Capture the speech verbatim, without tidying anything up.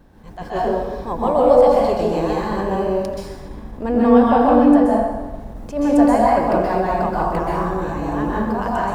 แต่คือหอก็รู้ว่าเศรษฐกิจอย่างเงี้ยมันมันน้อยคนที่มันจะที่มันจะได้ผลกำไรประกอบการมากมันก็อาจจะ